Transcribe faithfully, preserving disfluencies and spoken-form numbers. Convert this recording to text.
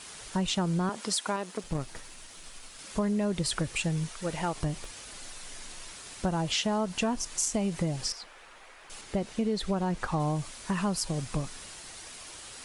I shall not describe the book, for no description would help it. But I shall just say this, that it is what I call a household book.